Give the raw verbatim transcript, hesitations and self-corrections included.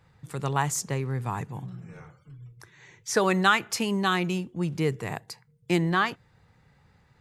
for the Last Day Revival. Yeah. So in nineteen ninety, we did that. In nineteen